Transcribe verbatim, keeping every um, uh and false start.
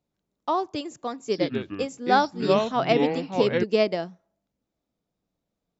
All things considered, it's lovely how everything came together.